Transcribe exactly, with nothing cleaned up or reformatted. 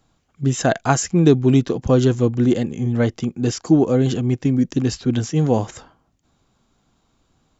besides asking the bully to apologise verbally and in writing the school will arrange a meeting between the students involved